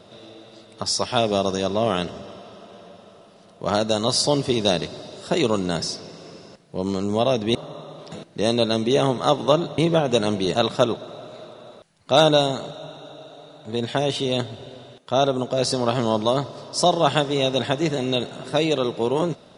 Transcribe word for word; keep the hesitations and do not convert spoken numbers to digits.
الصحابة رضي الله عنهم، وهذا نص في ذلك، خير الناس، ومن المراد به لأن الأنبياء هم أفضل بعد الأنبياء الخلق. قال في الحاشية قال ابن قاسم رحمه الله: صرح في هذا الحديث أن خير القرون